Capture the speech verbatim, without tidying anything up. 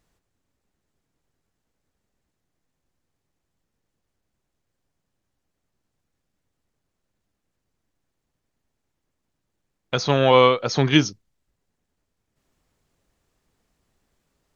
Elles sont, euh, elles sont grises.